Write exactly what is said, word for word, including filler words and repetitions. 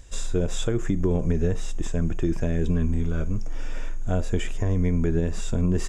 So Sophie bought me this December two thousand eleven, uh, so she came in with this, and this